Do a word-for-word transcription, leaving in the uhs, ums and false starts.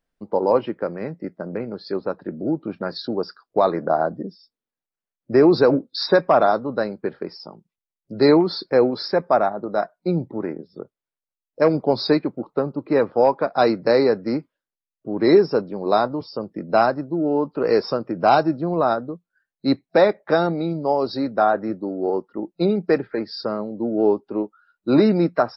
ontologicamente e também nos seus atributos, nas suas qualidades, Deus é o separado da imperfeição. Deus é o separado da impureza. É um conceito, portanto, que evoca a ideia de pureza de um lado, santidade do outro, é santidade de um lado e pecaminosidade do outro, imperfeição do outro, limitação